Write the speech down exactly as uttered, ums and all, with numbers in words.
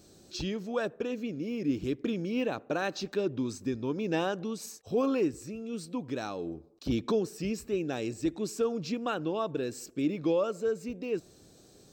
O objetivo é prevenir e reprimir a prática dos denominados rolezinhos do grau, que consistem na execução de manobras perigosas e des